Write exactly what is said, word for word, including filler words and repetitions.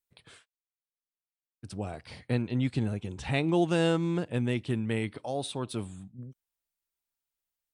It's whack. And and you can like entangle them, and they can make all sorts of